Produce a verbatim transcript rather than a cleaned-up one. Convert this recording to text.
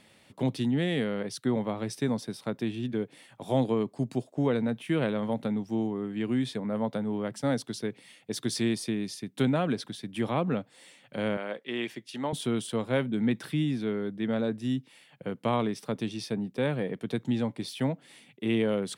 continuer? Est-ce qu'on va rester dans cette stratégie de rendre coup pour coup à la nature? Elle invente un nouveau virus et on invente un nouveau vaccin. Est-ce que c'est, est-ce que c'est, c'est, c'est tenable? Est-ce que c'est durable? euh, Et effectivement, ce, ce rêve de maîtrise des maladies euh, par les stratégies sanitaires est, est peut-être mis en question. Et euh, ce